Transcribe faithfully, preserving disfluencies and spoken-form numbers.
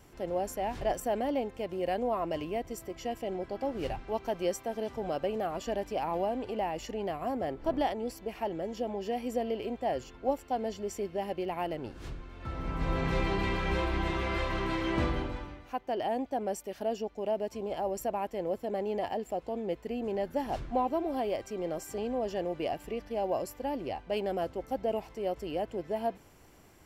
واسع رأس مال كبيرا وعمليات استكشاف متطورة، وقد يستغرق ما بين عشرة أعوام إلى عشرين عاما قبل أن يصبح المنجم جاهزا للإنتاج وفق مجلس الذهب العالمي. حتى الآن تم استخراج قرابة مئة وسبعة وثمانين ألف طن متري من الذهب، معظمها يأتي من الصين وجنوب أفريقيا وأستراليا، بينما تقدر احتياطيات الذهب